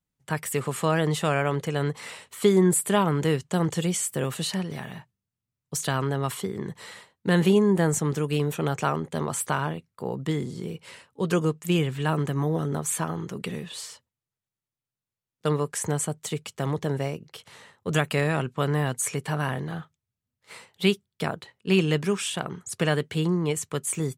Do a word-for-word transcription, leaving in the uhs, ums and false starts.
taxichauffören köra dem till en fin strand utan turister och försäljare. Och stranden var fin, men vinden som drog in från Atlanten var stark och byig och drog upp virvlande moln av sand och grus. De vuxna satt tryckta mot en vägg och drack öl på en ödslig taverna. Rickard, lillebrorsan, spelade pingis på ett slitet